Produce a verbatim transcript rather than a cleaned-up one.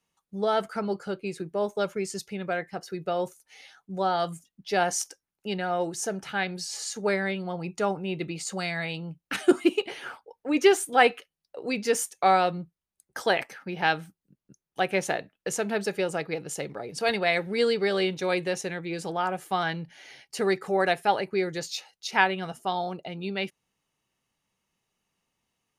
love crumble cookies. We both love Reese's peanut butter cups. We both love just, you know, sometimes swearing when we don't need to be swearing. we, we just like, we just um click. We have, like I said, sometimes it feels like we have the same brain. So anyway, I really, really enjoyed this interview. It was a lot of fun to record. I felt like we were just ch- chatting on the phone, and you may